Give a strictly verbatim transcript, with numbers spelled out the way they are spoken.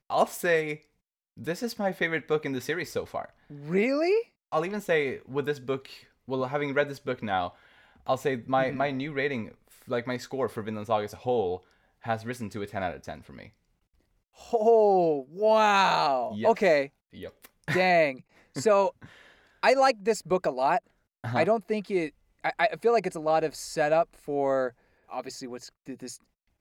I'll say this is my favorite book in the series so far. Really? I'll even say with this book, well, having read this book now, I'll say my, mm-hmm. my new rating, like my score for Vinland Saga as a whole, has risen to a ten out of ten for me. Oh, wow. Yes. Okay. Yep. Dang. So I like this book a lot. Uh-huh. I don't think it, I, I feel like it's a lot of setup for obviously what's this